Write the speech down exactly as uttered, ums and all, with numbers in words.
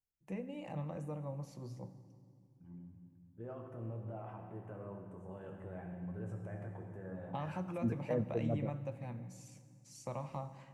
تاني انا ناقص درجة ونص بالظبط. مم. ايه اكتر مادة حبيتها بقى وانت صغير كده؟ يعني المدرسة بتاعتك كنت انا لحد دلوقتي بتحب بحب اي المدرسة؟ مادة فيها ماس الصراحة.